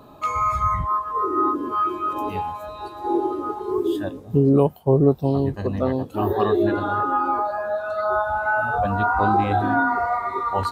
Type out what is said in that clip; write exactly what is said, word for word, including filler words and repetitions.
Lock खोलो तो पता नहीं पंजे खोल दिए हैं।